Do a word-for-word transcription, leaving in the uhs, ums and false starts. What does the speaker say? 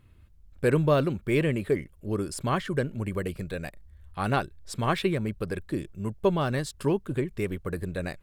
பெரும்பாலும் பேரணிகள் ஒரு ஸ்மாஷுடன் முடிவடைகின்றன, ஆனால் ஸ்மாஷை அமைப்பதற்கு நுட்பமான ஸ்ட்ரோக்குகள் தேவைப்படுகின்றன.